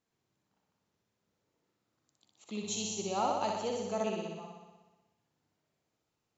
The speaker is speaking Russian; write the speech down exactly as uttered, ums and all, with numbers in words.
включи сериал отец гарлема